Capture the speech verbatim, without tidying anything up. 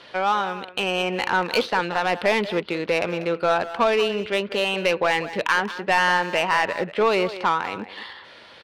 Um, in um, Islam that my parents would do. They, I mean, they would go out partying, drinking. They went to Amsterdam. They had a joyous time.